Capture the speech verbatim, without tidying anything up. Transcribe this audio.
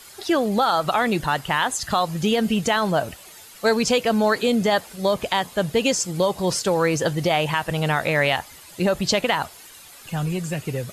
You'll love our new podcast called the D M V Download, where we take a more in-depth look at the biggest local stories of the day happening in our area. We hope you check it out. County Executive